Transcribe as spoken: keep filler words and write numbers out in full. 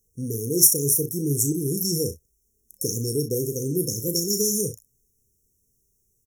میں نے اس ٹرانسفر کی منظوری نہیں دی ہے۔ کیا میرے بینک اکاؤنٹ میں ڈاکہ ڈالا گیا ہے؟